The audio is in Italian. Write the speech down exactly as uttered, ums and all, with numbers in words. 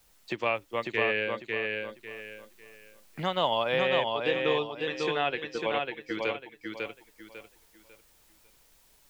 Si può anche, anche, anche... No, no, è no, no, modello dimensionale che lavora al computer, computer, computer.